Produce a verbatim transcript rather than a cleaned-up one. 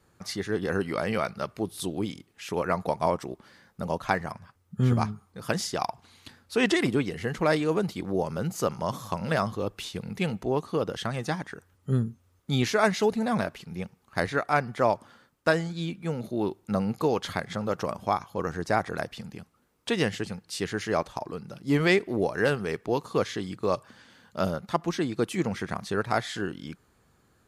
其实也是远远的不足以说让广告主能够看上它，是吧？嗯、很小。所以这里就引申出来一个问题，我们怎么衡量和评定播客的商业价值？嗯，你是按收听量来评定，还是按照单一用户能够产生的转化或者是价值来评定？这件事情其实是要讨论的，因为我认为播客是一个呃，它不是一个聚众市场，其实它是一